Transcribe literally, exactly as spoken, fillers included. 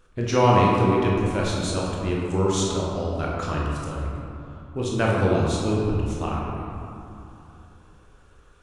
And Johnny, though he did profess himself to be averse to all that kind of thing, was nevertheless open to flattery.